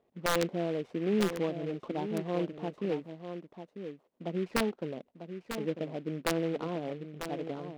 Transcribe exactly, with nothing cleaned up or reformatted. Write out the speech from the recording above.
Voluntarily she leaned toward him and put out her hand to touch his, but he shrank from it, as if it had been burning iron inside a gun.